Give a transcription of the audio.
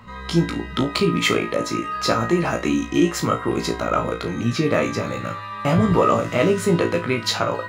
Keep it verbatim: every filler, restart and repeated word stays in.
কিন্তু দুঃখের বিষয় এটা যে যাদের হাতে এই এক্স মার্ক রয়েছে তারা হয়তো নিজেরাই জানে না। এমন বলা হয় আলেকজান্ডার দ্য গ্রেট ছাড়াও